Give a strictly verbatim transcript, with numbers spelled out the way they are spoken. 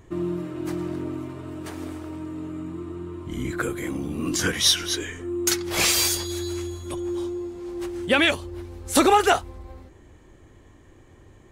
いい加減うんざりするぜ。やめよう、そこまでだ。